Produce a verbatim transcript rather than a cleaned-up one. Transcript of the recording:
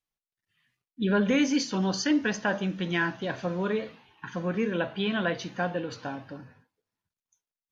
I valdesi sono sempre stati impegnati a favorire, a favorire la piena laicità dello Stato.